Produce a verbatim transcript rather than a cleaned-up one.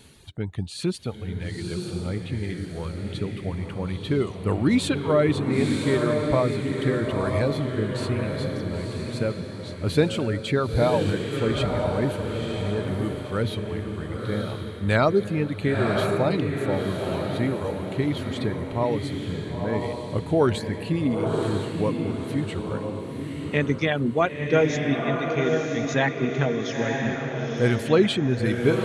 It's been consistently negative from nineteen eighty-one until twenty twenty-two. The recent rise in the indicator in positive territory hasn't been seen since the nineteen seventies. Essentially, Chair Powell had inflation get away from it, and he had to move aggressively to bring it down. Now that the indicator has finally fallen below zero, a case for steady policy can be made. Of course, the key is what will the future bring. And again, what does the indicator exactly tell us right now? That inflation is a bit